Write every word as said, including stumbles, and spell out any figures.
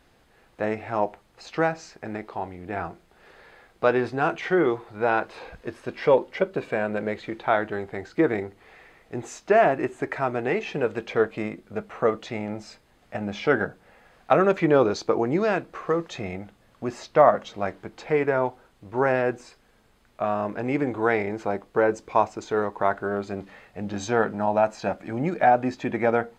They help stress and they calm you down. But it is not true that it's the tryptophan that makes you tired during Thanksgiving. Instead, it's the combination of the turkey, the proteins, and the sugar. I don't know if you know this, but when you add protein with starch, like potato, breads, um, and even grains, like breads, pasta, cereal, crackers, and, and dessert, and all that stuff, when you add these two together,